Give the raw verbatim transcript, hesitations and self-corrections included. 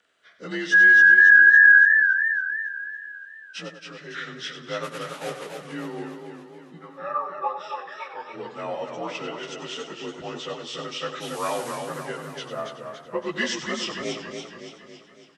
Gentrification that have been helping you no matter what struggle with. Now, of course, it specifically points out the center sexual morality. We're going to get into that. But these principles